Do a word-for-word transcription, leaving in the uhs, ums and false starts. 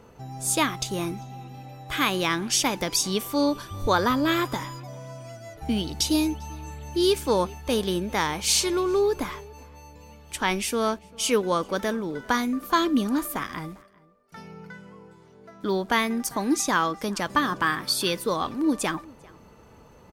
夏天，太阳晒得皮肤火辣辣的；雨天，衣服被淋得湿漉漉的。传说是我国的鲁班发明了伞。鲁班从小跟着爸爸学做木匠，